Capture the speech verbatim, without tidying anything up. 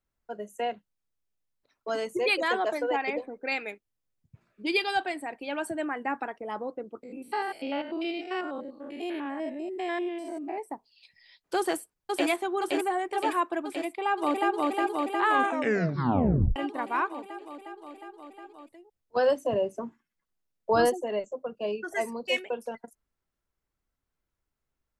Puede ser. Puede ser. He llegado a pensar eso, créeme. Yo he llegado a pensar que ella lo hace de maldad para que la voten, porque entonces, entonces ella seguro se deja de trabajar, pero porque quiere que la voten, la voten, la voten, el trabajo. Puede ser eso. Puede entonces, ser eso, porque hay, entonces, hay muchas personas.